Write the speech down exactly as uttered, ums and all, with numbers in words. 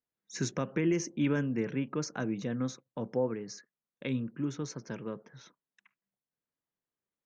Sus papeles iban de ricos a villanos o pobres, e incluso sacerdotes.